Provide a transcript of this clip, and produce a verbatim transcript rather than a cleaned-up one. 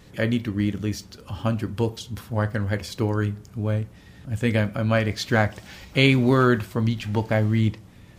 I need to read at least one hundred books before I can write a story in a way. I think I, I might extract a word from each book I read